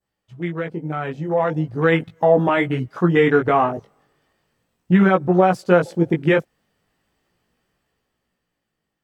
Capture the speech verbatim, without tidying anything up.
We recognize you are the great, almighty Creator God. You have blessed us with the gift